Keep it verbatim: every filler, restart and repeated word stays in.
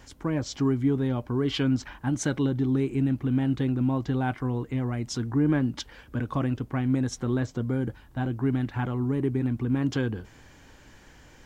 pressed to review their operations and settle a delay in implementing the multilateral air rights agreement. But according to Prime Minister Lester Bird, that agreement had already been implemented.